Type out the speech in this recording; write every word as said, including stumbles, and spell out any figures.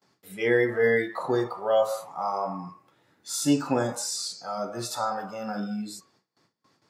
Very, very quick, rough um, sequence. Uh, this time again, I used